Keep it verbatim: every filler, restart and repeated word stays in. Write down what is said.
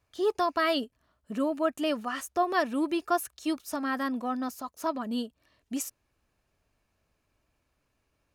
के तपाईँ रोबोटले वास्तवमा रुबिकस क्युब समाधान गर्न सक्छ भनी विश्वास